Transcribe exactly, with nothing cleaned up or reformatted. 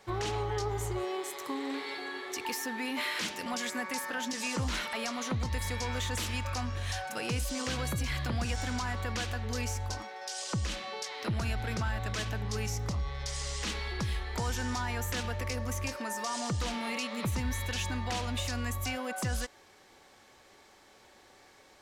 звістку. Тільки в собі ти можеш знайти справжню віру, а я можу бути всього лише свідком твоєї сміливості. Тому я тримаю тебе так близько, тому я приймаю тебе так близько. Кожен має у себе таких близьких, ми з вами у тому і рідні цим страшним болем, що не зцілиться за